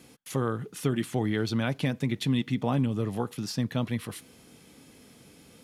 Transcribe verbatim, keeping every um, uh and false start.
for thirty-four years. I mean, I can't think of too many people I know that have worked for the same company for